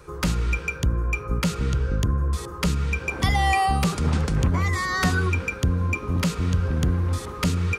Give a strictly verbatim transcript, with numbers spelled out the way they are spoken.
Hello. Hello.